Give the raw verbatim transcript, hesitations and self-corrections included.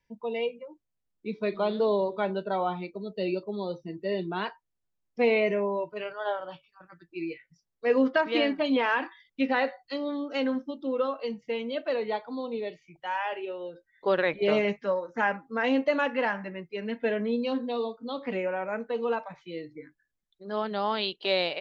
un colegio y fue Ujú. cuando, cuando trabajé, como te digo, como docente de math, pero, pero no, la verdad es que no repetiría eso. Me gusta sí Bien, enseñar, quizás en, un- en un futuro enseñe, pero ya como universitarios y correcto. esto, o sea, más gente más grande, ¿me entiendes? Pero niños no, no creo, la verdad no tengo la paciencia. No, no, y que